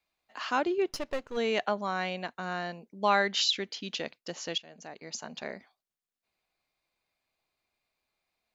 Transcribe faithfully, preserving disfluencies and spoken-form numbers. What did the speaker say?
How do you typically align on large strategic decisions at your center?